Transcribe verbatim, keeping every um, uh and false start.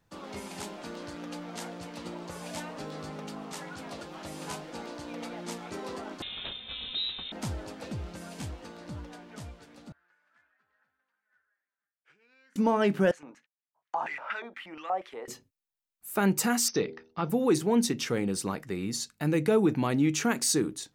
My present. I hope you like it. Fantastic! I've always wanted trainers like these, and they go with my new tracksuit.